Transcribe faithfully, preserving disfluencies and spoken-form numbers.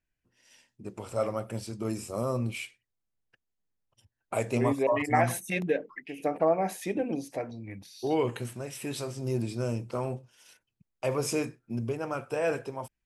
Deportaram uma criança de dois anos. Aí tem uma Pois é, e foto na. nascida. A questão é que ela é nascida nos Estados Unidos. Pô, criança nasceu nos Estados Unidos, né? Então, aí você, bem na matéria, tem uma